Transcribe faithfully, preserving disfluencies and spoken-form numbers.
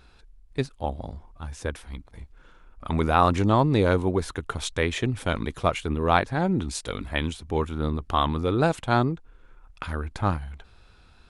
"Is all," I said faintly. And with Algernon, the over-whisker crustacean, firmly clutched in the right hand, and Stonehenge supported in the palm of the left hand, I retired.